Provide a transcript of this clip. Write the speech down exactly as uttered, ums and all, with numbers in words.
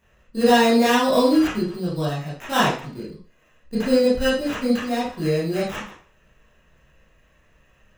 that I am now only speaking of what I have tried to do, between the purpose hinted at here and the execution.